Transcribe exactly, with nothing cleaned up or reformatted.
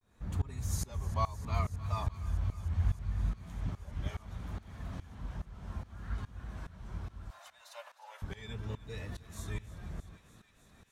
twenty-seven miles an hour to stop. Starting to pull away from the little bit, as you can see.